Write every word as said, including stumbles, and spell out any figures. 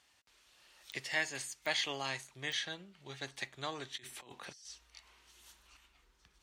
It has a specialized mission with a technology focus.